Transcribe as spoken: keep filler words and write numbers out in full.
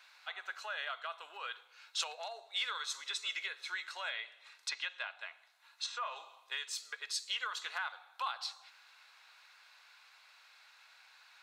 I get the clay, I've got the wood, so all either of us, we just need to get three clay to get that thing. So it's it's either of us could have it, but